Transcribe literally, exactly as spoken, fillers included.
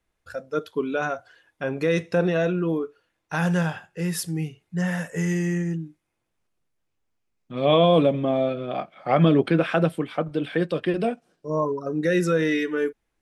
المخدات كلها. قام جاي التاني قال له: انا اسمي نائل. اه لما عملوا كده حدفوا لحد الحيطة كده. اه، وقام جاي زي ما